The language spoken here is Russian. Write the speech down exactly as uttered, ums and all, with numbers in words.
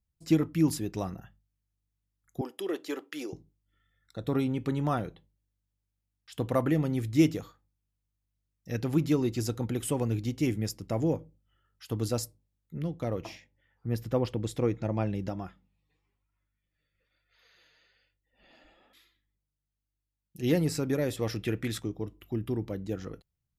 терпил, Светлана. Культура терпил, которые не понимают, что проблема не в детях. Это вы делаете закомплексованных детей вместо того, чтобы... За... Ну, короче, вместо того, чтобы строить нормальные дома. И я не собираюсь вашу терпильскую культуру поддерживать.